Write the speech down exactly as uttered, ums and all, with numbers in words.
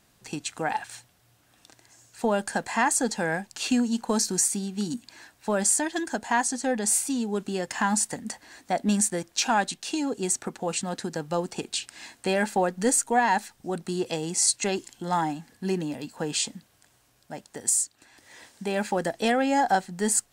voltage graph. For a capacitor, Q equals to C V. For a certain capacitor, the C would be a constant. That means the charge Q is proportional to the voltage. Therefore, this graph would be a straight line linear equation, like this. Therefore, the area of this